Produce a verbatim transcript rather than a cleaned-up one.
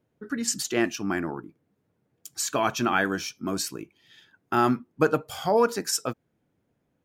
a pretty substantial minority, Scotch and Irish mostly. Um, but the politics of